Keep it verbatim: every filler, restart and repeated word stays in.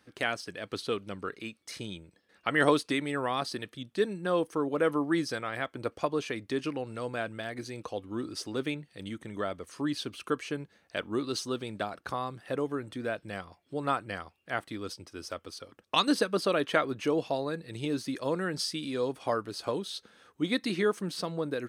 Podcast at episode number eighteen. I'm your host, Damian Ross, and if you didn't know, for whatever reason, I happen to publish a digital nomad magazine called Rootless Living, and you can grab a free subscription at rootless living dot com. Head over and do that now. Well, not now, after you listen to this episode. On this episode, I chat with Joe Holland, and he is the owner and C E O of Harvest Hosts. We get to hear from someone that